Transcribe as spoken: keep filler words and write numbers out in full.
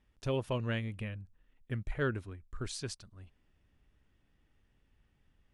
Telephone rang again, imperatively, persistently.